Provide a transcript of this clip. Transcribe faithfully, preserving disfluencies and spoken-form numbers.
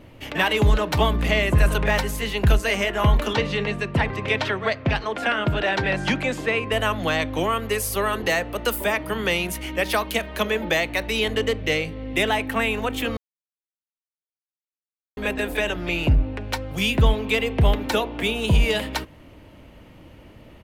Now they wanna bump heads, that's a bad decision, cause a head-on collision is the type to get your wreck. Got no time for that mess. You can say that I'm whack, or I'm this, or I'm that, but the fact remains that y'all kept coming back at the end of the day. They like Clay, what you know? Methamphetamine. We gon' get it pumped up in here.